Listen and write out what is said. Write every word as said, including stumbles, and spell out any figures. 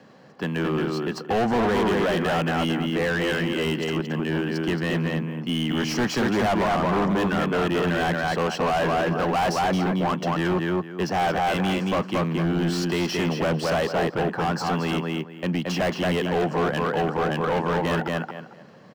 the news. It's overrated right now to be very engaged with the news, given the restrictions we have on our movement, our ability to interact and socialize. The last thing you want to do is have any fucking news station, website open constantly and be checking it over and over and over again.